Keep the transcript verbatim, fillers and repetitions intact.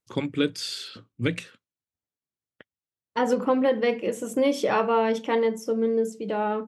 komplett weg? Also komplett weg ist es nicht, aber ich kann jetzt zumindest wieder